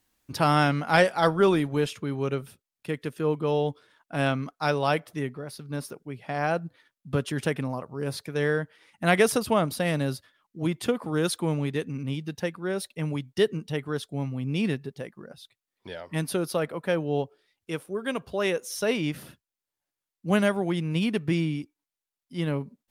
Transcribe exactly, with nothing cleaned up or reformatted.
time. I, I really wished we would have kicked a field goal. Um, I liked the aggressiveness that we had, but you're taking a lot of risk there. And I guess that's what I'm saying is we took risk when we didn't need to take risk, and we didn't take risk when we needed to take risk. Yeah. And so it's like, okay, well, if we're going to play it safe, whenever we need to be, you know,